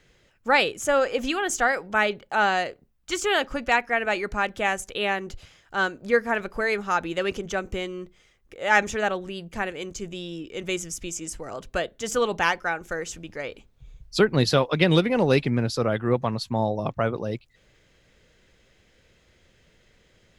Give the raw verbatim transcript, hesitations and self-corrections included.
Right. So if you want to start by uh, just doing a quick background about your podcast and um, your kind of aquarium hobby, then we can jump in. I'm sure that'll lead kind of into the invasive species world, but just a little background first would be great. Certainly. So again, living on a lake in Minnesota, I grew up on a small uh, private lake.